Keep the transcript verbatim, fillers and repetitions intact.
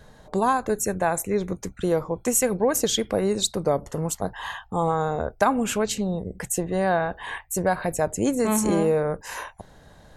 Плату тебе даст, лишь бы ты приехал. Ты всех бросишь и поедешь туда, потому что э, там уж очень к тебе, тебя хотят видеть. Угу. И